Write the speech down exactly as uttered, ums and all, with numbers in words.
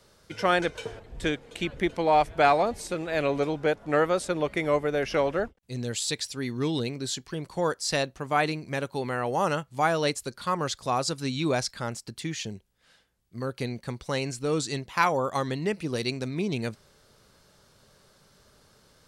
Trying to to keep people off balance and, and a little bit nervous and looking over their shoulder. In their six three ruling, the Supreme Court said providing medical marijuana violates the Commerce Clause of the U S Constitution. Merkin complains those in power are manipulating the meaning of